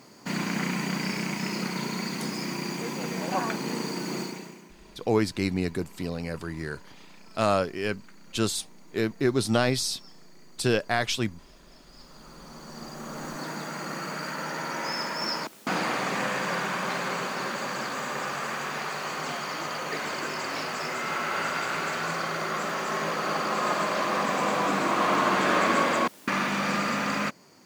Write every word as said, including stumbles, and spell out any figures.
It always gave me a good feeling every year. Uh, it just, it, it was nice to actually